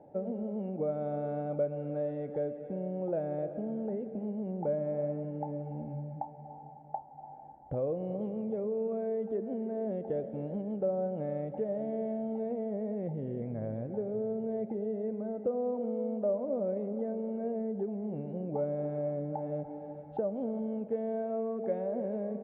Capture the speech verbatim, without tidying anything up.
Hòa bình này cực lạc niết bàn, thuận nhu chính trật đoan trang, hiền lương khiêm tôn đổi nhân dung hòa, sống cao cả